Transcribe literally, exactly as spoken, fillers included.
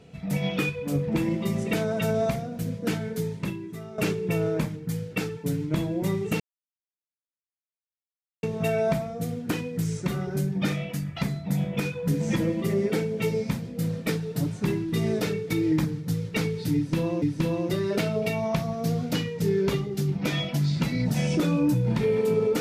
My baby's got other things on mind when no one's outside. It's okay with me, I'll take care of you. She's all, she's all that I want to. She's so cool.